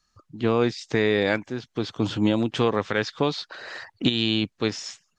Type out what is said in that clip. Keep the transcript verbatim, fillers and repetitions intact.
Yo, este, antes pues consumía muchos refrescos y pues